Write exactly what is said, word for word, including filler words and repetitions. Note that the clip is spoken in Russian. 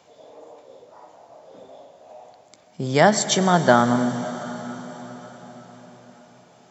я с чемоданом